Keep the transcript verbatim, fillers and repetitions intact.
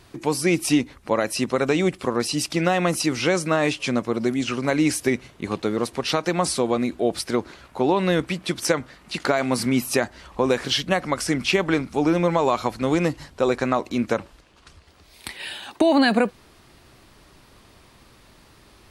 позиції. По рації передають, проросійські найманці вже знають, що на передовій журналісти і готові розпочати масований обстріл. Колонною під Тюбцем тікаємо з місця. Олег Решетняк, Максим Чеблін, Володимир Малахов. Новини, телеканал Інтер. Повне